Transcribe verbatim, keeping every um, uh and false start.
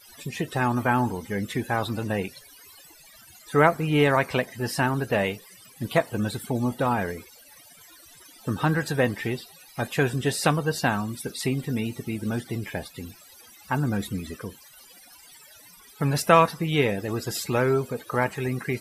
to town of Oundle during two thousand eight. Throughout the year I collected a sound a day and kept them as a form of diary. From hundreds of entries, I've chosen just some of the sounds that seem to me to be the most interesting and the most musical. From the start of the year there was a slow but gradually increasing